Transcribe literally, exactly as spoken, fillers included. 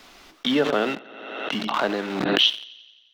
Iren, die einem